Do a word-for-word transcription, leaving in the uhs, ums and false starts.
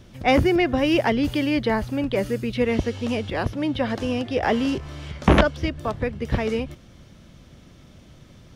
ऐसे में भाई अली के लिए जैस्मिन कैसे पीछे रह सकती हैं। जैस्मिन चाहती हैं कि अली सबसे परफेक्ट दिखाई दें,